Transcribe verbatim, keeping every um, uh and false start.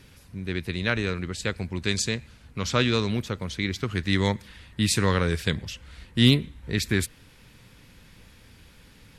de Veterinaria de la Universidad Complutense nos ha ayudado mucho a conseguir este objetivo y se lo agradecemos. Y este es